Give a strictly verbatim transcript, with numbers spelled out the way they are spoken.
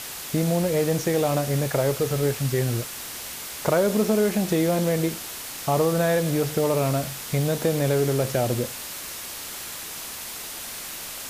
ഈ മൂന്ന് ഏജൻസികളാണ് ഇന്ന് ക്രയോ പ്രിസർവേഷൻ ചെയ്യുന്നത്. ക്രയോ പ്രിസർവേഷൻ ചെയ്യുവാൻ വേണ്ടി അറുപതിനായിരം യു എസ് ഡോളറാണ് ഇന്നത്തെ നിലവിലുള്ള ചാർജ്.